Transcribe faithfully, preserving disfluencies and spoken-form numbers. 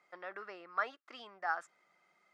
ನಡುವೆ ಮೈತ್ರಿಯಿಂದ